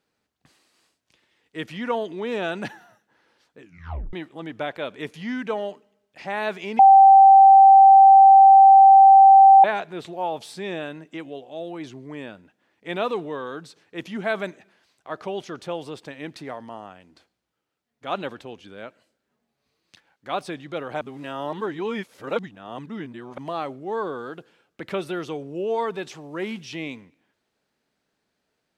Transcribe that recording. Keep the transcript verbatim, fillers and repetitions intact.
If you don't win, let me, let me back up. If you don't have any at this law of sin, it will always win. In other words, if you haven't, our culture tells us to empty our mind. God never told you that. God said you better have the number, you'll my word, because there's a war that's raging.